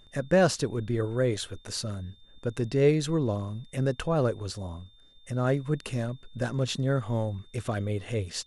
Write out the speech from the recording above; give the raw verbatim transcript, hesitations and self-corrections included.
At best it would be a race with the sun, but the days were long and the twilight was long, and I would camp that much nearer home if I made haste.